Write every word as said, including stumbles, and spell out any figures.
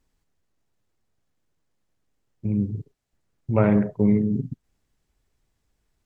Ừ. Mà cũng